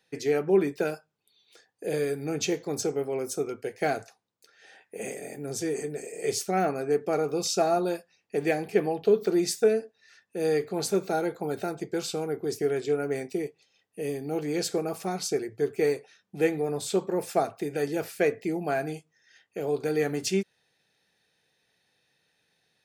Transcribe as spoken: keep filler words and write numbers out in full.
legge è abolita, eh, non c'è consapevolezza del peccato. Eh, non si, è strano ed è paradossale ed è anche molto triste eh, constatare come tante persone questi ragionamenti eh, non riescono a farseli perché vengono sopraffatti dagli affetti umani eh, o dalle amicizie.